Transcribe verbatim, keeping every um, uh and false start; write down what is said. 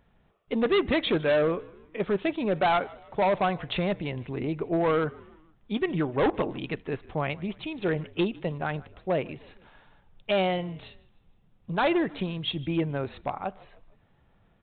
In the big picture, though, if we're thinking about qualifying for Champions League or even Europa League at this point, these teams are in eighth and ninth place, and neither team should be in those spots.